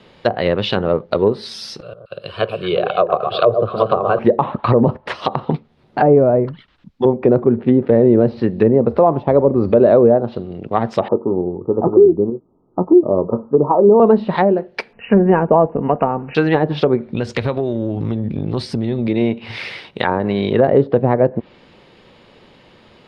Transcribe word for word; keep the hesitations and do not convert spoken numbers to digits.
لا يا باشا، انا ببقى بص، هات لي أو- مش اوسخ مطعم، هات لي احقر مطعم ايوه ايوه. ممكن اكل فيه، فاهم، يمشي الدنيا. بس طبعا مش حاجه برضو زباله قوي يعني، عشان واحد صحته كده كده اكيد بالدنيا. اكيد. اه بس الحق اللي هو ماشي حالك، مش لازم يعني تقعد في المطعم، مش لازم يعني تشرب النسكافيه ابو من نص مليون جنيه يعني. لا قشطه، في حاجات